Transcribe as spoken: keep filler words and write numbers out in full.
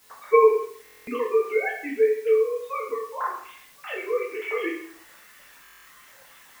Code in order to activate the